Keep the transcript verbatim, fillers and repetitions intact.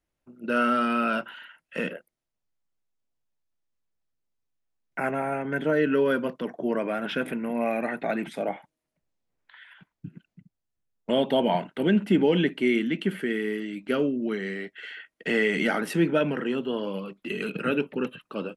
ده آه، انا من رأيي اللي هو يبطل كورة بقى، انا شايف ان هو راحت عليه بصراحة. اه طبعا. طب انت بقول لك ايه ليكي في جو، آه، يعني سيبك بقى من الرياضة، رياضة كرة القدم،